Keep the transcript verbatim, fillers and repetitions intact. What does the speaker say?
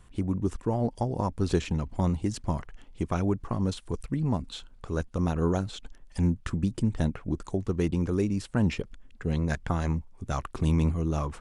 He would withdraw all opposition upon his part if I would promise for three months to let the matter rest, and to be content with cultivating the lady's friendship during that time without claiming her love.